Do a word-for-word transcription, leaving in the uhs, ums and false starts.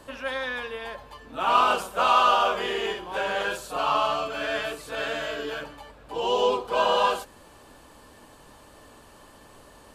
želje, nastavite sa veseljem u kos.